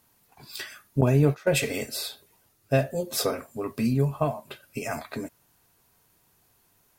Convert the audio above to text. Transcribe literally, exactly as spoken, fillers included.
Where your treasure is, there also will be your heart, the alchemist.